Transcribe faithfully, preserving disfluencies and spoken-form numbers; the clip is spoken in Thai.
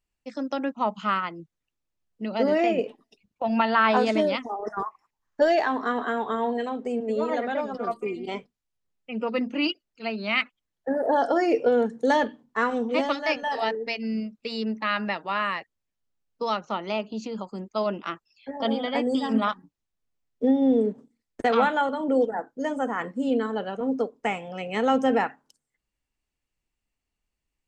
ที่ขึ้นต้นด้วยพอพานหนูอาจจะเอ้ยแต่งพวงมาลัยเอาชื่ออะไรเงี้ยเขาเนาะเฮ้ยเอาเอาเอาเอางั้นเอาธีมนี้หรือว่าอาจจะแต่งเราไม่ต้องกำหนตัวเป็นดสีไงแต่งตัวเป็นพริกอะไรเงี้ยเออเออเอ้ยเออเลิศเอาให้เลิศเขาแต่งตัวเลิศเลิศอันนี้เป็นธีมตามแบบว่าตัวอักษรแรกที่ชื่อเขาขึ้นต้นอ่ะเออเออตอนนี้เราได้อันนี้ธีมละทำอืมแต่ว่าเราอ่ะต้องดูแบบเรื่องสถานที่เนาะแล้วเราต้องตกแต่งอะไรเงี้ยเราจะแบบ